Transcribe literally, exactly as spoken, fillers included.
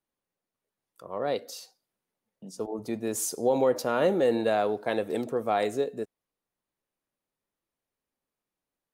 All right. So we'll do this one more time, and uh, we'll kind of improvise it. This